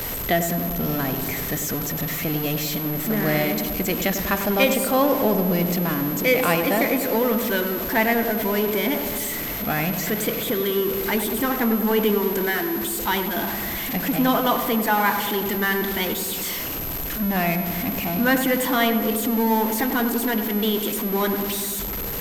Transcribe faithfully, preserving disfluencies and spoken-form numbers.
doesn't like the sort of affiliation with the no. word. Is it just pathological it's, or the word demand? Is it's, it either? It's, it's all of them. I don't avoid it. Right. Particularly, I, it's not like I'm avoiding all demands either. Because okay. not a lot of things are actually demand-based. No, okay. Most of the time it's more, sometimes it's not even needs, it's wants.